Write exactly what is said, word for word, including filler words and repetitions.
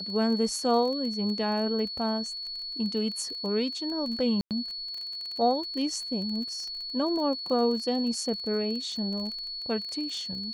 But when the soul is entirely passed into its original being, all these things no more cause any separation or partition.